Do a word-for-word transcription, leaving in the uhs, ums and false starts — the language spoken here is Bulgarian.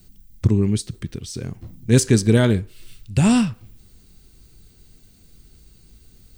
Програмиста Питър Сейл. Днеска изгря ли? Да!